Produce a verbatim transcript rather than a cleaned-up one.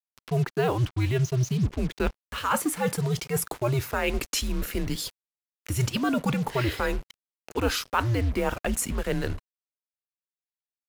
Punkte und Williams haben sieben Punkte. Haas ist halt so ein richtiges Qualifying-Team, finde ich. Die sind immer nur gut im Qualifying. Oder spannender als im Rennen.